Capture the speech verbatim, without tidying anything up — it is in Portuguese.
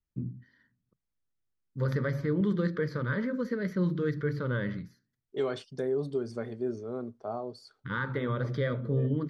Você vai ser um dos dois personagens ou você vai ser os dois personagens? Eu acho que daí os dois vai revezando e tal. Ah, tem horas que é com um,